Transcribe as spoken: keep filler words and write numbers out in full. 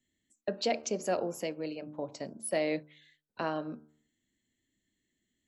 Objectives are also really important. So um,